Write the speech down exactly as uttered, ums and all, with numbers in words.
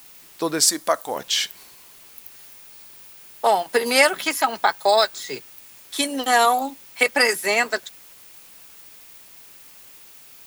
todo esse pacote? Bom, primeiro que isso é um pacote que não representa